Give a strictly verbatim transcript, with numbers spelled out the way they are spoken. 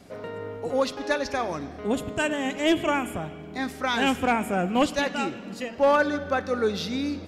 O hospital está onde? O hospital é em França. Em França? Em França. No está aqui. Polipatologia